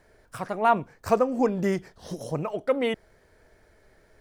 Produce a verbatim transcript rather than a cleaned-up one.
เขาทั้งล่ำเขาทั้งหุ่นดีขนหน้าอกก็มี